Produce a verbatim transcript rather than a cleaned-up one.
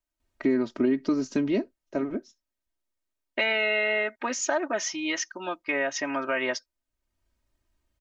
Que los proyectos estén bien, tal vez. Eh, pues algo así, es como que hacemos varias